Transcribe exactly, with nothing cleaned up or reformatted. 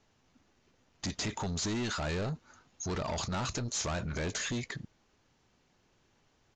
Die Tecumseh-Reihe wurde auch nach dem Zweiten Weltkrieg